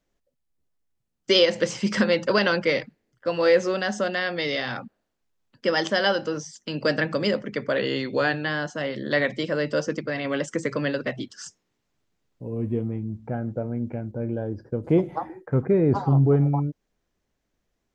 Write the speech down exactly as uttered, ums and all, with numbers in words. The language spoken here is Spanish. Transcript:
Sí, específicamente. Bueno, aunque como es una zona media que va al salado, entonces encuentran comida, porque por ahí hay iguanas, hay lagartijas, hay todo ese tipo de animales que se comen los gatitos. Oye, me encanta, me encanta Gladys. Creo que, creo que es un buen,